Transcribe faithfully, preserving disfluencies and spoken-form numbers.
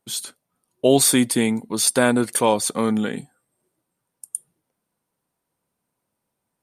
All seating was standard class only.